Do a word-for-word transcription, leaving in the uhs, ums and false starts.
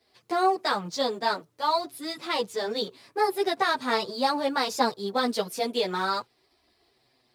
高档震荡，高姿态整理，那这个大盘一样会迈向一万九千点吗？